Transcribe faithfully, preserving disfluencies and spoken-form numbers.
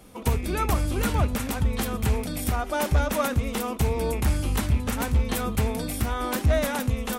Túlẹ̀mọ̀ túlẹ̀mọ̀ àníyàn kò bàbá bàbá àníyàn kò àníyàn kò kàn dé àníyàn.